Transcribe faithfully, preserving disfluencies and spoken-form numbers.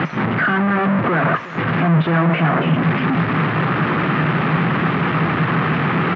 Conrad Brooks and Jill Kelly.